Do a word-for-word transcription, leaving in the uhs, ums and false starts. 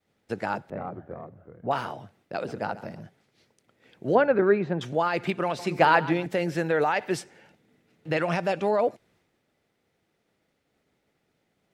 a God thing. God, God thing. Wow, that was a God thing. One of the reasons why people don't see God doing things in their life is they don't have that door open.